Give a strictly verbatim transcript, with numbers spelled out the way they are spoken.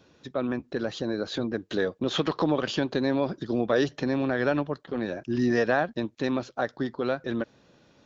principalmente la generación de empleo. Nosotros como región tenemos y como país tenemos una gran oportunidad, liderar en temas acuícolas el mercado